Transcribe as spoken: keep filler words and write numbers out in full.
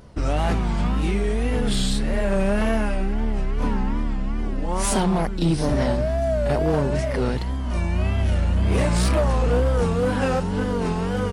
Some are evil men, at war with good. It's gonna happen.